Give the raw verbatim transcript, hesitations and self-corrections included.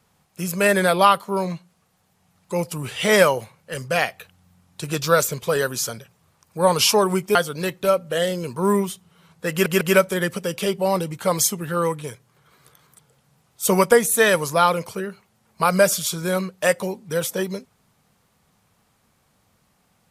These men in that locker room go through hell and back to get dressed and play every Sunday. We're on a short week. These guys are nicked up, banged, and bruised. They get, get, get up there, they put their cape on, they become a superhero again. So what they said was loud and clear. My message to them echoed their statement.